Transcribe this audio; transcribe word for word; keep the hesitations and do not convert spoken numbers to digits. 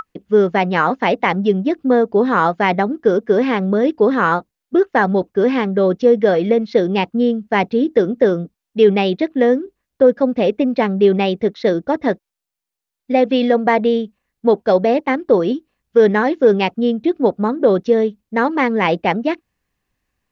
vừa và nhỏ phải tạm dừng giấc mơ của họ và đóng cửa cửa hàng mới của họ, bước vào một cửa hàng đồ chơi gợi lên sự ngạc nhiên và trí tưởng tượng. Điều này rất lớn, tôi không thể tin rằng điều này thực sự có thật. Levi Lombardi, một cậu bé tám tuổi, vừa nói vừa ngạc nhiên trước một món đồ chơi, nó mang lại cảm giác